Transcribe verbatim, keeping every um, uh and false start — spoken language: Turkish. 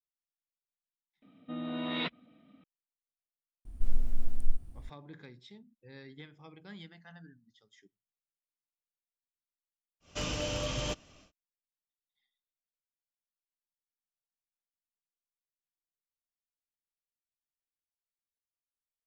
Fabrika için. E, yem, fabrikanın yemekhane bölümünde çalışıyordum.